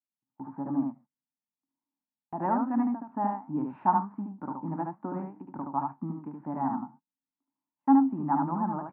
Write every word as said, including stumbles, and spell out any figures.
u firmy. Reorganizace je šancí pro investory i pro vlastníky firem. Šancí na mnohem lepší